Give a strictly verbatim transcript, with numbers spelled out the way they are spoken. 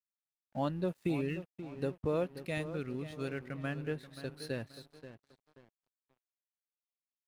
On the field, the Perth Kangaroos were a tremendous success.